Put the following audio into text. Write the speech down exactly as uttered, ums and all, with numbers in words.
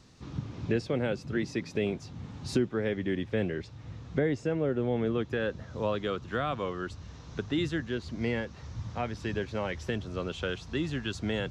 This one has three sixteenths super heavy duty fenders. Very similar to the one we looked at a while ago with the drive overs, but these are just meant, obviously there's not extensions on the shutter, so these are just meant